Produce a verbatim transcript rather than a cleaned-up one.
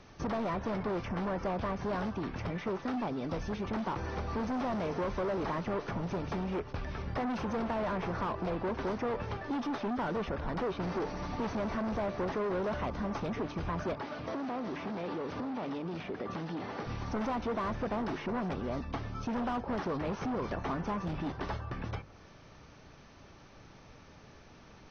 西班牙舰队沉没在大西洋底沉睡三百年的稀世珍宝，如今在美国佛罗里达州重见天日。当地时间八月二十号，美国佛州一支寻宝猎手团队宣布，日前他们在佛州维罗海滩浅水区发现三百五十枚有三百年历史的金币，总价值达四百五十万美元，其中包括九枚稀有的皇家金币。